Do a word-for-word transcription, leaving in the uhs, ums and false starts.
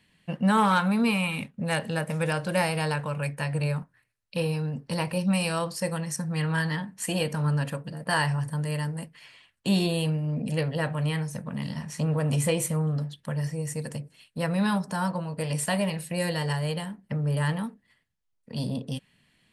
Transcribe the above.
No, a mí me, la, la temperatura era la correcta, creo. Eh, la que es medio obse con eso es mi hermana. Sigue tomando chocolatada, es bastante grande. Y mm, le- la ponía, no sé, ponerla cincuenta y seis segundos, por así decirte. Y a mí me gustaba como que le saquen el frío de la heladera en verano